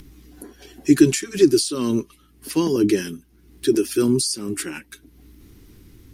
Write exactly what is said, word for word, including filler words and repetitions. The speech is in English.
He contributed the song "Fall Again" to the film's soundtrack.